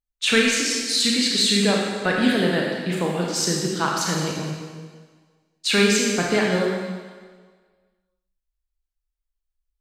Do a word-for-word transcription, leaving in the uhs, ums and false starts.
Tracys psykiske sygdom var irrelevant i forhold til selve drabshandlingen. Tracy var dermed